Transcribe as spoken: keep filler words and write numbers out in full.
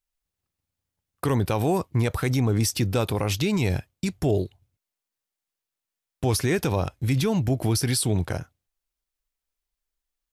Кроме того, необходимо ввести дату рождения и пол. После этого введем буквы с рисунка.